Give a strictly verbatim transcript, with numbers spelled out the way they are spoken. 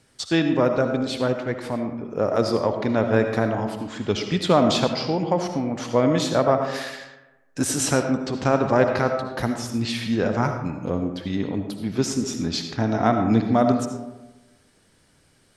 reden, weil da bin ich weit weg von, also auch generell keine Hoffnung für das Spiel zu haben. Ich habe schon Hoffnung und freue mich, aber das ist halt eine totale Wildcard, du kannst nicht viel erwarten irgendwie und wir wissen es nicht, keine Ahnung. Nick Mullins